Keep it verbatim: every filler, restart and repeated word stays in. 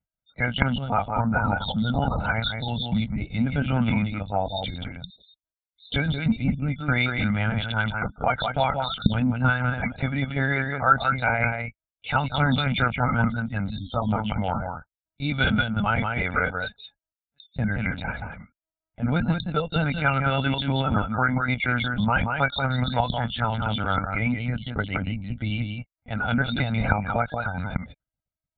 Scheduling is a platform that helps middle and high schools meet the individual needs of all students. Students can easily create and manage time for flex blocks, win time, activity periods, R T I, counselor and teacher appointments, and so much more. Even my favorite, interview time. And with this built-in accountability tool and reporting features, my Flex Learning resolves all challenges around getting kids where they need to be and understanding how flex time